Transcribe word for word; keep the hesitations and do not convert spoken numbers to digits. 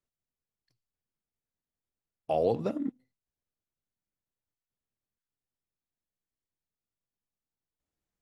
All of them?